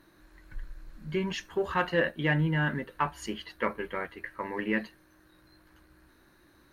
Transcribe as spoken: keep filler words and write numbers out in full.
Den Spruch hatte Janina mit Absicht doppeldeutig formuliert.